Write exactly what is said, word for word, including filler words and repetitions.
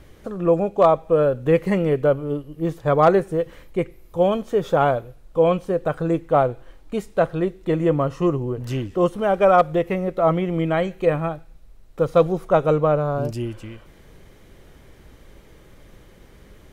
लोगों को आप देखेंगे इस हवाले से कि कौन से शायर, कौन से तख्लीक़कार किस तख्लीक के लिए मशहूर हुए जी। तो उसमें अगर आप देखेंगे तो अमीर मीनाई के यहाँ तसव्वुफ़ का गलबा रहा है जी जी।